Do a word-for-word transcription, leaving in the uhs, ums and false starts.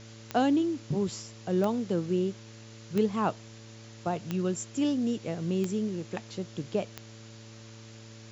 Earning boosts along the way will help, but you will still need an amazing reflection to get